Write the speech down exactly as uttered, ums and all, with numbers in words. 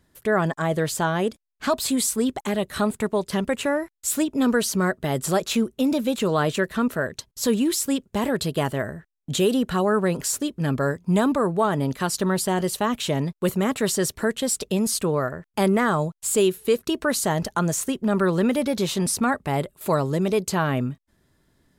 on either side helps you sleep at a comfortable temperature. Sleep Number Smart Beds let you individualize your comfort so you sleep better together. J D Power ranks Sleep Number number one in customer satisfaction with mattresses purchased in-store. And now, save fifty percent on the Sleep Number Limited Edition Smart Bed for a limited time.